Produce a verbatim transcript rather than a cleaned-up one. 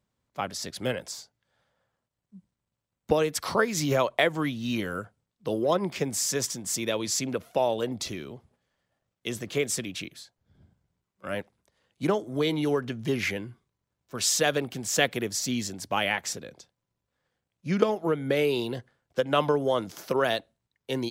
five to six minutes. But it's crazy how every year, the one consistency that we seem to fall into is the Kansas City Chiefs, right? You don't win your division for seven consecutive seasons by accident. You don't remain the number one threat in the